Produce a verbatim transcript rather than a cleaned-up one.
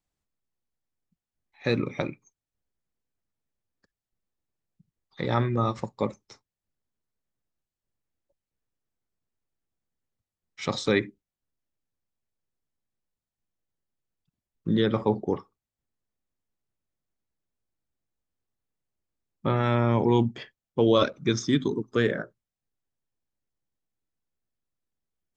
حلو حلو. يا عم فكرت. شخصية. ليه علاقة بالكورة. آه أوروبي. هو جنسيته أوروبية يعني.